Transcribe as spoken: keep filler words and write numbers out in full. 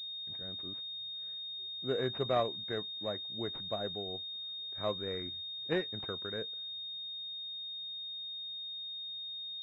in Genesis. It's about, like, which Bible, how they it, interpret it.